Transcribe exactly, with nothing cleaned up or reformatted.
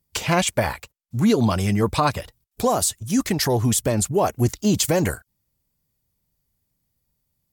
cash back, real money in your pocket. Plus, you control who spends what with each vendor.